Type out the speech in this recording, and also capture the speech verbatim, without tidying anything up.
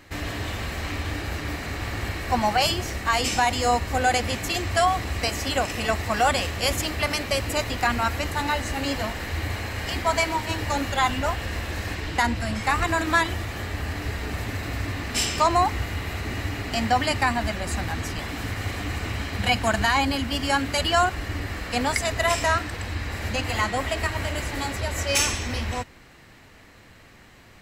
Como veis, hay varios colores distintos. Deciros que los colores es simplemente estética, no afectan al sonido y podemos encontrarlo tanto en caja normal como en doble caja de resonancia. Recordad en el vídeo anterior que no se trata de que la doble caja de resonancia sea mejor.